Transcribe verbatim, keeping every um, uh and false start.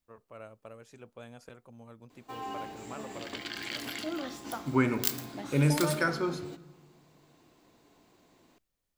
para, para ver si le pueden hacer como algún tipo de para calmarlo, para que... Bueno, en estos casos